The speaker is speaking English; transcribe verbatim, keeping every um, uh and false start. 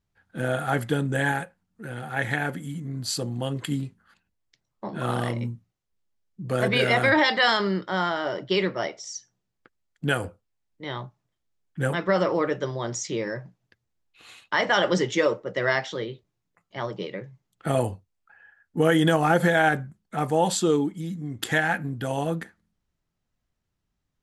Uh, I've done that. Uh, I have eaten some monkey. Oh my. Um, Have but you uh, ever had um uh gator bites? no, No. My no. brother ordered them once here. I thought it was a joke, but they're actually alligator. Oh, well, you know, I've had, I've also eaten cat and dog.